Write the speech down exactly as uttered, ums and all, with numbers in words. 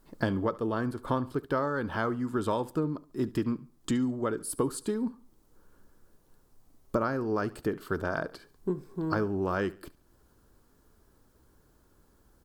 and what the lines of conflict are and how you've resolved them, it didn't do what it's supposed to. But I liked it for that. Mm-hmm. I liked